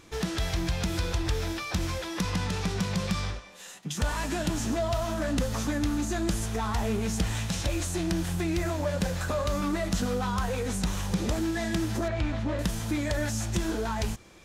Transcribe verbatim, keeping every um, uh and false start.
Dragons roar in the crimson skies, chasing fear where the courage lies. Women brave with fierce delight.